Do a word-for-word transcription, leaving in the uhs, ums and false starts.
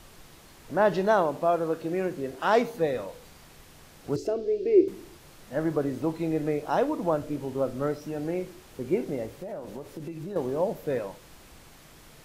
Imagine now I'm part of a community and I fail with something big. Everybody's looking at me. I would want people to have mercy on me. Forgive me, I failed. What's the big deal? We all fail.